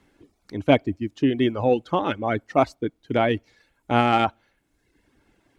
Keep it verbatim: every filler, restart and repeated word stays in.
In fact, if you've tuned in the whole time, I trust that today uh,